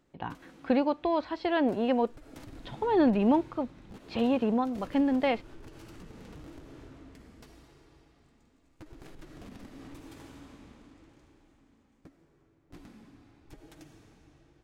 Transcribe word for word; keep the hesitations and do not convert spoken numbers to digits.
그리고 또 사실은 이게 뭐 처음에는 리먼급 제이 리먼 막 했는데